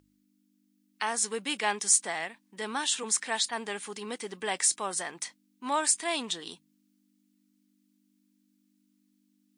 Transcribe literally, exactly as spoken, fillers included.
As we began to stare, the mushrooms crushed underfoot emitted black spores and, more strangely,